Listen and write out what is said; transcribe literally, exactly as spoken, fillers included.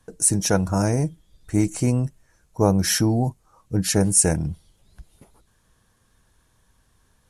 sind Shanghai, Peking, Guangzhou und Shenzhen.